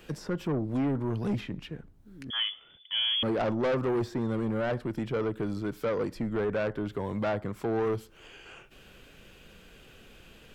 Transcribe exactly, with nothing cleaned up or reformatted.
it's such a weird relationship. Like, I loved always seeing them interact with each other because it felt like two great actors going back and forth.